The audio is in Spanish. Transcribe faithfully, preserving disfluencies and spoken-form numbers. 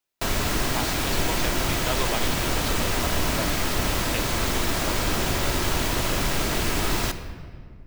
Asimismo, se han publicado varios libros sobre el particular.